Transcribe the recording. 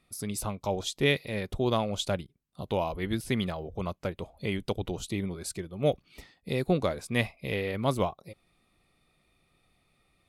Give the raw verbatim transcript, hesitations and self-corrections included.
スに参加をして、えー、登壇をしたり、あとはウェブセミナーを行ったりといったことをしているのですけれども、えー、今回はですね、えー、まずは、